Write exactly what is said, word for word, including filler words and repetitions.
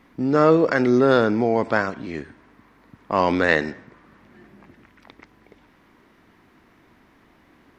know and learn more about you. Amen.